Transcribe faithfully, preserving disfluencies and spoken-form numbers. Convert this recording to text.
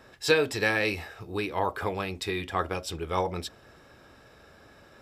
So today we are going to talk about some developments